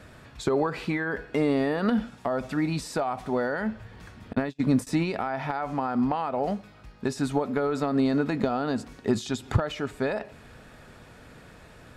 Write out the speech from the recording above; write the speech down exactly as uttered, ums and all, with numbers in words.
So we're here in our three D software, and as you can see, I have my model. This is what goes on the end of the gun. It's, it's just pressure fit.